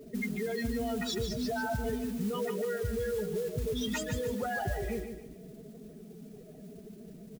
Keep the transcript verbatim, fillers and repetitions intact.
Girl, you know I'm just jiving, nowhere near with, but she still right.